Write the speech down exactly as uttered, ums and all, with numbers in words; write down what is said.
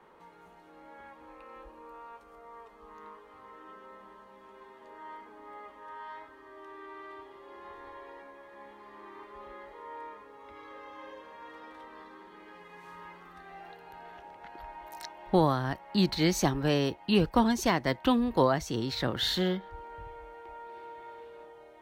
我一直想为月光下的中国写一首诗。